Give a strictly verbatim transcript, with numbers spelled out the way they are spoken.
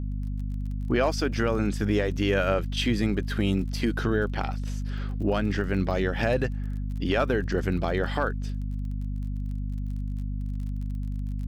We also drill into the idea of choosing between two career paths, one driven by your head, the other driven by your heart.